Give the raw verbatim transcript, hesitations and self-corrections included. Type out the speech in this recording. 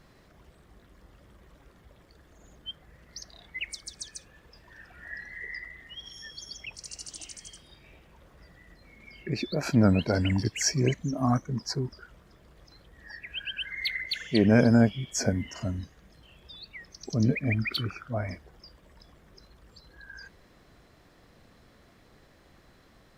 Ich öffne mit einem gezielten Atemzug jene Energiezentren unendlich weit.